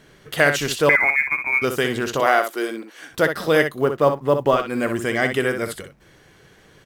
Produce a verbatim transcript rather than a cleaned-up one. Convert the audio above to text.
catch you're still the things you're still having to click with the, the button and everything. I get it. That's good.